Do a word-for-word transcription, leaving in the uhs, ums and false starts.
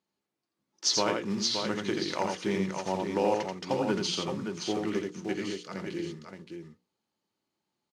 Zweitens möchte ich auf den von Lord Tomlinson vorgelegten Bericht eingehen.